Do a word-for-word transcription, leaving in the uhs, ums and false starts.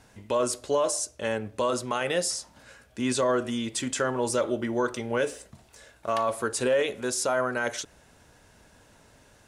Buzz Plus and Buzz Minus. These are the two terminals that we'll be working with uh, for today. This siren actually